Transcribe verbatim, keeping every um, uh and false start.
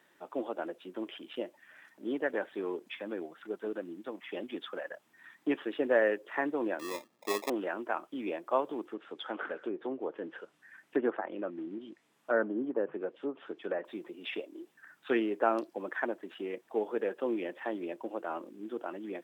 啊共和党的集中体现。民意代表是由全美五十个州的民众选举出来的，因此现在参众两院国共两党议员高度支持川普的对中国政策，这就反映了民意，而民意的这个支持就来自于这些选民。所以当我们看到这些国会的众议员、参议员、共和党、民主党的议员